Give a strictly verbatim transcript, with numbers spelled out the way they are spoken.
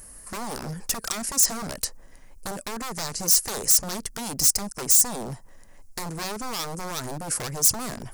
Graham took off his helmet, in order that his face might be distinctly seen, and rode along the line before his men.